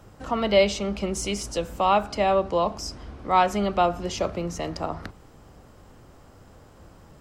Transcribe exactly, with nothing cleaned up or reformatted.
Accommodation consists of five tower blocks rising above the shopping centre.